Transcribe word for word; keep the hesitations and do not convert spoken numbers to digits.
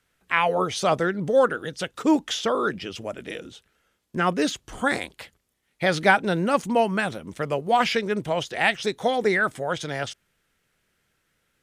our southern border. It's a kook surge is what it is. Now, this prank has gotten enough momentum for the Washington Post to actually call the Air Force and ask,